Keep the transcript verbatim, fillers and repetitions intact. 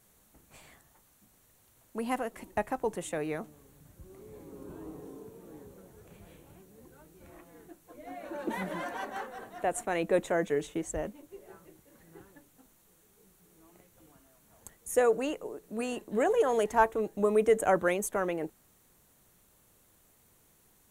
We have a, a couple to show you. That's funny. Go Chargers, she said. So we we really only talked when we did our brainstorming and